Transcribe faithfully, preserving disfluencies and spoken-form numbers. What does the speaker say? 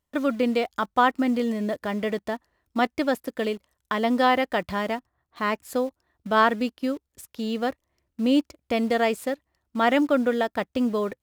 വുഡിന്റെ അപ്പാർട്ട്മെന്റിൽ നിന്ന് കണ്ടെടുത്ത മറ്റ് വസ്തുക്കളിൽ അലങ്കാര കഠാര, hacksaw, barbecue skewer, meet tenderiser, മരം കൊണ്ടുള്ള കട്ടിംഗ് ബോർഡ്